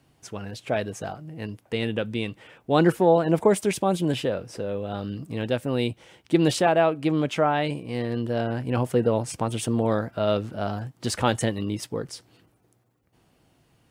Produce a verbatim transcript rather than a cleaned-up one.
this one. Let's try this out. And they ended up being wonderful. And of course, they're sponsoring the show. So, um, you know, definitely give them the shout out, give them a try. And, uh, you know, hopefully they'll sponsor some more of uh, just content in esports.